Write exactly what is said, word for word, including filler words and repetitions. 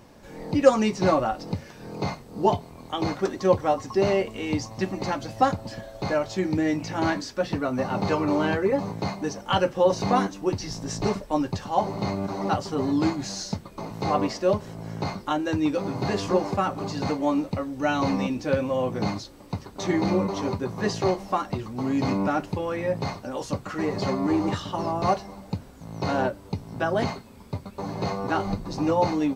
You don't need to know that. What I'm going to quickly talk about today is different types of fat. There are two main types, especially around the abdominal area. There's adipose fat, which is the stuff on the top. That's the loose, flabby stuff. And then you've got the visceral fat, which is the one around the internal organs. Too much of the visceral fat is really bad for you, and it also creates a really hard uh, belly. That is normally